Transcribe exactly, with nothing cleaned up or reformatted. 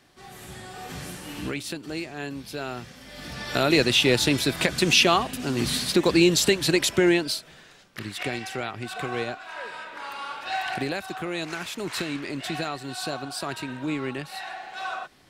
recently, and uh, earlier this year seems to have kept him sharp, and he's still got the instincts and experience that he's gained throughout his career. But he left the Korean national team in two thousand seven, citing weariness.